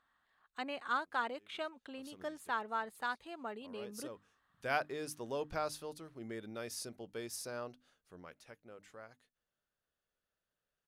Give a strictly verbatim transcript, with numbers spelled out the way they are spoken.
અને આ કાર્યક્ષમ ક્લિનિકલ સારવાર સાથે મળીને All right, so that is the low pass filter. We made a nice simple bass sound for my techno track.